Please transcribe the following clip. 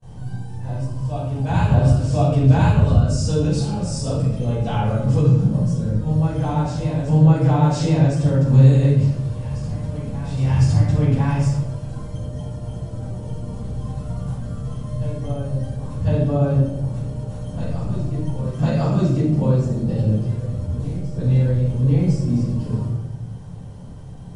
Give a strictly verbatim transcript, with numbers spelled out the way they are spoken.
has to fucking battle us, to fucking battle us. So this one would suck if you like die right before the monster. Oh my god, she has. Oh my god, she has Turtwig. She has Turtwig, guys. Headbutt. Headbutt. I always get poisoned. I always get poisoned, damn it. Veneering. Veneering's easy to kill.